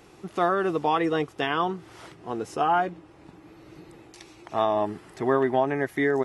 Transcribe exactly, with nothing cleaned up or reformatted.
a third of the body length down on the side um, to where we won't interfere with